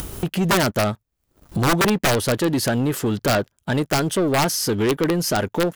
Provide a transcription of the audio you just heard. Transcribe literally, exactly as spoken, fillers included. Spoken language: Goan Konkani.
कितें आतां? मोगरीं पावसाच्या दिसांनी फुलतात आनी तांचो वास सगळेकडेन सारको